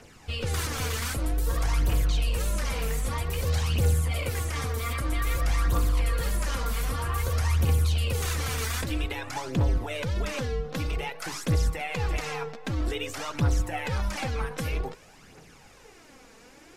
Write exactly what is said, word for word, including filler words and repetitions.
Ladies love my style at my table.